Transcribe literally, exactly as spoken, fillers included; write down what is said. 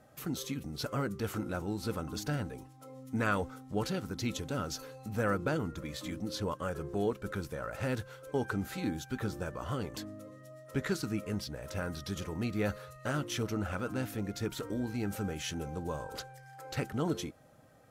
Different students are at different levels of understanding. Now, whatever the teacher does, there are bound to be students who are either bored because they are ahead or confused because they're behind. Because of the internet and digital media, our children have at their fingertips all the information in the world. Technology